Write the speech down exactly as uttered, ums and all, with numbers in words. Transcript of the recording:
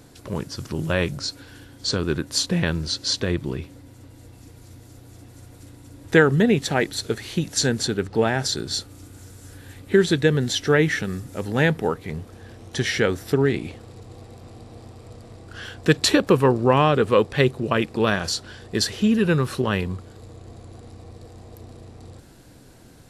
points of the legs so that it stands stably. There are many types of heat-sensitive glasses. Here's a demonstration of lamp working to show three. The tip of a rod of opaque white glass is heated in a flame